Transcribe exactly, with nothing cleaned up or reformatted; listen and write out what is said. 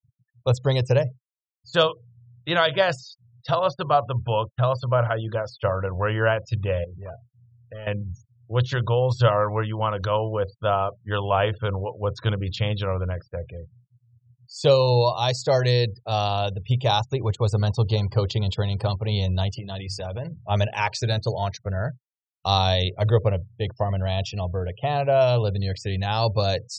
let's bring it today. So, you know, I guess tell us about the book. Tell us about how you got started, where you're at today, yeah, and what your goals are, where you want to go with uh, your life, and what, what's going to be changing over the next decade. So I started uh, the Peak Athlete, which was a mental game coaching and training company, in nineteen ninety-seven. I'm an accidental entrepreneur. I, I grew up on a big farm and ranch in Alberta, Canada. I live in New York City now, but